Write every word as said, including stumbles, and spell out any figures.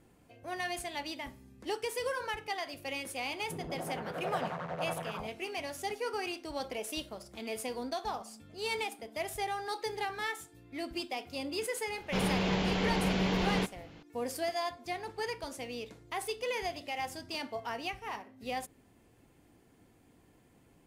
una vez en la vida. Lo que seguro marca la diferencia en este tercer matrimonio es que en el primero Sergio Goyri tuvo tres hijos, en el segundo dos, y en este tercero no tendrá más. Lupita, quien dice ser empresaria y próxima influencer, por su edad ya no puede concebir, así que le dedicará su tiempo a viajar y a